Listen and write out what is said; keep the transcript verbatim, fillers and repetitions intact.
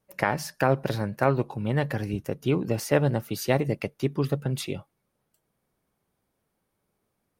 En aquest cas cal presentar el document acreditatiu de ser beneficiari d'aquest tipus de pensió.